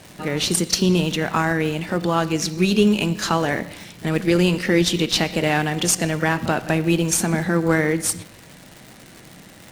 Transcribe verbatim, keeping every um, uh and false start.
She's a teenager, Ari, and her blog is Reading in Color, and I would really encourage you to check it out. I'm just going to wrap up by reading some of her words.